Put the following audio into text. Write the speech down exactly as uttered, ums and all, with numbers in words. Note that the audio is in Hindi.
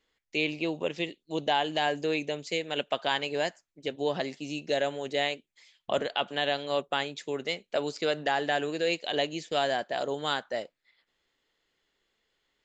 तेल के ऊपर फिर वो दाल डाल दो एकदम से, मतलब पकाने के बाद जब वो हल्की सी गर्म हो जाए और अपना रंग और पानी छोड़ दें, तब उसके बाद दाल डालोगे तो एक अलग ही स्वाद आता है, अरोमा आता है।